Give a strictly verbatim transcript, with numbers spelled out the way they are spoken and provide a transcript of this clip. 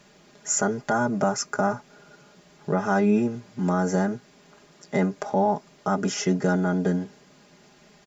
Santha Bhaskar, Rahayu Mahzam and Paul Abisheganaden.